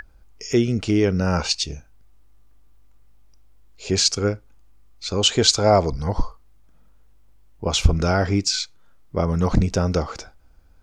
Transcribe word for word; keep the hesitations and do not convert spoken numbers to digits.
één keer naast je. Gisteren, zelfs gisteravond nog, was vandaag iets waar we nog niet aan dachten.